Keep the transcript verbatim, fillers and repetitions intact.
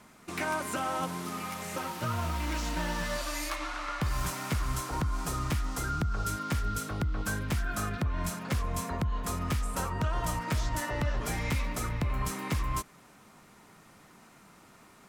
Казав, садок вишневий. Садок вишневий.